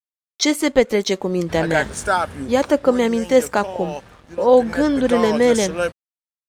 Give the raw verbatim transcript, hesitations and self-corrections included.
Ce se petrece cu mintea mea? Iată că mi-amintesc acum. O, gândurile mele.